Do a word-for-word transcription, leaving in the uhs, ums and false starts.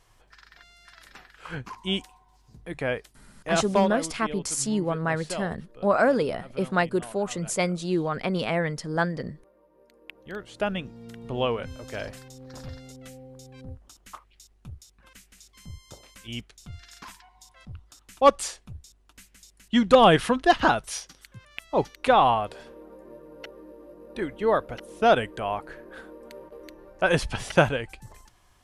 E okay. I shall be most happy to see you on my return, or earlier, if my good fortune sends you on any errand to London. You're standing below it, okay. Eep. What? You died from that? Oh god. Dude, you are pathetic, Doc. That is pathetic.